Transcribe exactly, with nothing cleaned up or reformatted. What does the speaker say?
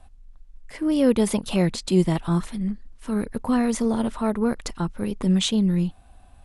Kuio doesn't care to do that often, for it requires a lot of hard work to operate the machinery.